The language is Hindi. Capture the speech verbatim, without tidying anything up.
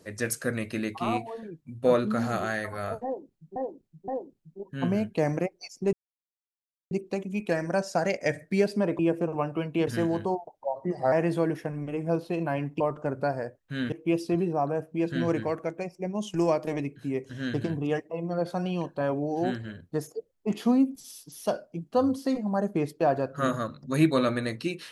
एडजस्ट करने के लिए हाँ कि वही, बॉल उसमें कहाँ दिखता आएगा। है, वो वो वो हमें हम्म कैमरे में इसलिए दिखता है क्योंकि कैमरा सारे एफपीएस में रखी है, फिर वन ट्वेंटी एफ से, हम्म वो हम्म तो काफी हाई रिजोल्यूशन, मेरे ख्याल से नाइनटी रिकॉर्ड करता है, हम्म एफपीएस से भी ज्यादा एफपीएस में हम्म वो हम्म रिकॉर्ड करता है, इसलिए हमें वो स्लो आते हुए दिखती है। हम्म लेकिन हम्म रियल टाइम में वैसा नहीं होता है, वो हम्म हम्म। जैसे पिच हुई स- एकदम से हमारे फेस पे आ जाती हाँ है। हाँ, वही बोला मैंने कि